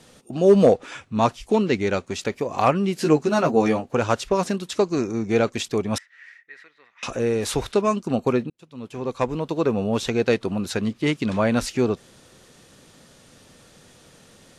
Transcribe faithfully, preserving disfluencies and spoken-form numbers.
もうも巻き込んで下落した今日、安立ろくななごよん。これ はちパーセント 近く下落しております。えー、ソフトバンクもこれ、ちょっと後ほど株のところでも申し上げたいと思うんですが、日経平均のマイナス強度、